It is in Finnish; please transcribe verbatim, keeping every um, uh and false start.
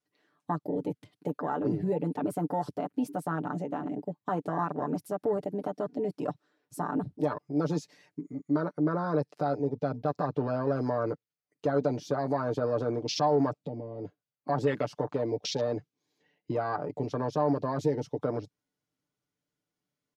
akuutit tekoälyn hyödyntämisen kohteet, mistä saadaan sitä niin kuin aitoa arvoa, mistä sä puhuit, että mitä te olette nyt jo saanut? Joo, no siis mä, mä näen, että tämä, niin kuin tämä data tulee olemaan käytännössä avain sellaisen niin kuin saumattomaan asiakaskokemukseen. Ja kun sanon saumaton asiakaskokemus,